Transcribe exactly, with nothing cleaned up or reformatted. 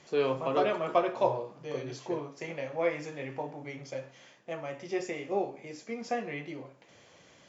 So your my father, my father called oh, the, the school saying that why isn't the report book being signed? And my teacher say, oh, it's being signed already what.